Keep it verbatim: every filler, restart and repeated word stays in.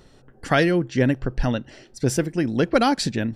cryogenic propellant, specifically liquid oxygen,